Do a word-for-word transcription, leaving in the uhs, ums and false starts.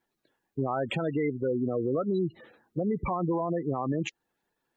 You know, I kind of gave the, you know, well, let me let me ponder on it. You know, I'm interested.